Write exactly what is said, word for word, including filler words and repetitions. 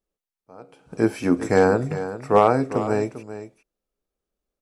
But if you can, try to make